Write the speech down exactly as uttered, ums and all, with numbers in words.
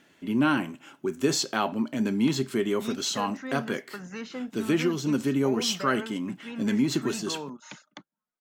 eighty-nine with this album and the music video for the song Epic. The visuals in the video were striking, and the music was this